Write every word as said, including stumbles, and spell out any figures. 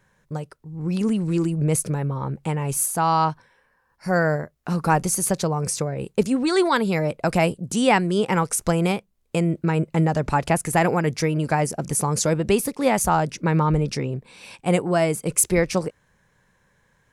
like really, really missed my mom. And I saw her, oh God, this is such a long story. If you really want to hear it, okay, D M me and I'll explain it in my another podcast because I don't want to drain you guys of this long story. But basically I saw my mom in a dream and it was a spiritual